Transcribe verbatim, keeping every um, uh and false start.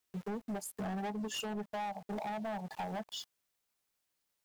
البيت، بس يعني برضه الشغل بتاعه على طول قاعدة ومتحركش.